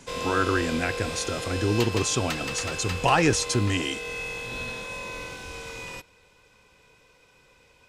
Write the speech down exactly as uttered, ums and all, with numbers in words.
embroidery and that kind of stuff, and I do a little bit of sewing on the side. So bias to me